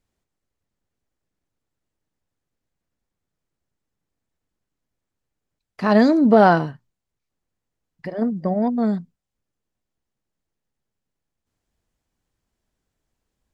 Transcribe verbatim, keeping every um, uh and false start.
Caramba! Grandona.